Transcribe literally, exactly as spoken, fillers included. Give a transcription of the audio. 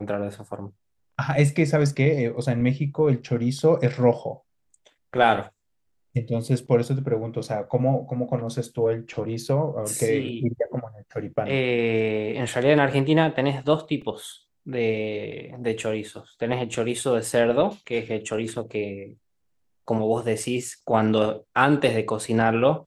encontrar de esa forma. Ajá, es que, ¿sabes qué? Eh, o sea, en México el chorizo es rojo. Claro, Entonces, por eso te pregunto, o sea, ¿cómo, cómo conoces tú el chorizo? Porque sí. iría como en el choripán. Eh, en realidad en Argentina tenés dos tipos de, de chorizos. Tenés el chorizo de cerdo, que es el chorizo que, como vos decís, cuando antes de cocinarlo